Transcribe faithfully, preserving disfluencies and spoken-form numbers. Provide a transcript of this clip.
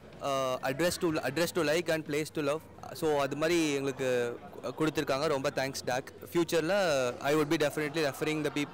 Address to address to like and place to love. So அது மாதிரி எங்களுக்கு கொடுத்துருக்காங்க. ரொம்ப தேங்க்ஸ் டாக். ஃப்யூச்சரில் I would be definitely referring the people